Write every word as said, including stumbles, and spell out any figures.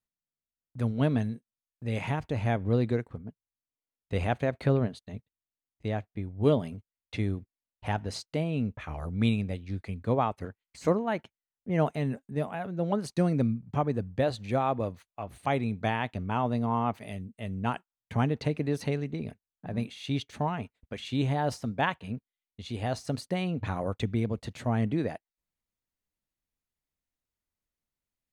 the women, they have to have really good equipment. They have to have killer instinct. They have to be willing to have the staying power, meaning that you can go out there, sort of like, you know, and the uh, the one that's doing the probably the best job of of fighting back and mouthing off and and not trying to take it is Hailie Deegan. I think she's trying, but she has some backing and she has some staying power to be able to try and do that.